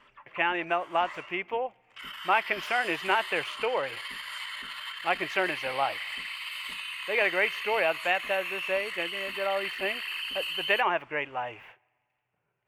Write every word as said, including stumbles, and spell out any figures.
County, lots of people. My concern is not their story. My concern is their life. They got a great story. I was baptized at this age. I did all these things. But they don't have a great life.